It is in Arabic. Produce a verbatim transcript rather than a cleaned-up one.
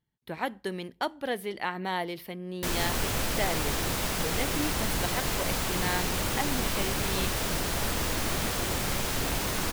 تعد من أبرز الأعمال الفنية في التاريخ والتي تستحق اهتمام المحترفين.